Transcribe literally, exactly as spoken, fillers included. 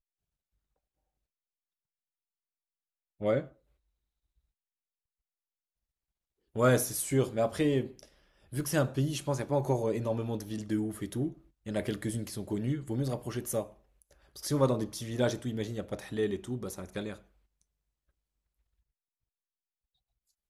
Ouais. Ouais, c'est sûr. Mais après, vu que c'est un pays, je pense qu'il n'y a pas encore euh, énormément de villes de ouf et tout. Il y en a quelques-unes qui sont connues. Vaut mieux se rapprocher de ça. Parce que si on va dans des petits villages et tout, imagine, il n'y a pas de halal et tout, bah ça va être galère.